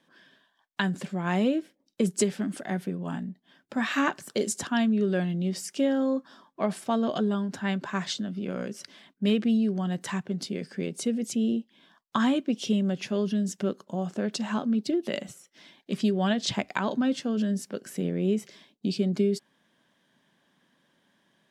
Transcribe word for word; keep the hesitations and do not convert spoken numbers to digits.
And thrive is different for everyone. Perhaps it's time you learn a new skill or follow a long-time passion of yours. Maybe you want to tap into your creativity. I became a children's book author to help me do this. If you want to check out my children's book series, you can do